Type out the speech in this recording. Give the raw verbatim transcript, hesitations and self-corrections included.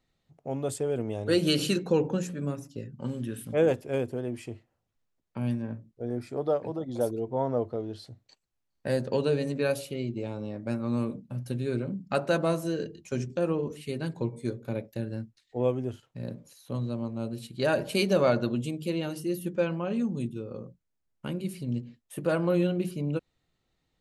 Onu da severim Ve yani. yeşil korkunç bir maske. Onu diyorsun. Evet, evet, öyle bir şey. Aynen. Öyle bir şey. O da o da güzeldir. Bak, ona da bakabilirsin. Evet, o da beni biraz şeydi yani. Ben onu hatırlıyorum. Hatta bazı çocuklar o şeyden korkuyor, karakterden. Olabilir. Evet, son zamanlarda çık. Ya şey de vardı, bu Jim Carrey yanlış değil, Super Mario muydu? Hangi filmdi? Super Mario'nun bir filmde